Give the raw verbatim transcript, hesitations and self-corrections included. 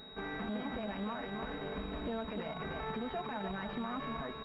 にせいがいます。というわけで自己紹介お願いします。はい、